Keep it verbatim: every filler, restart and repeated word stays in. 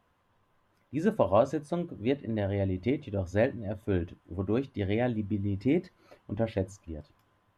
Diese Voraussetzung wird in der Realität jedoch selten erfüllt, wodurch die Reliabilität unterschätzt wird.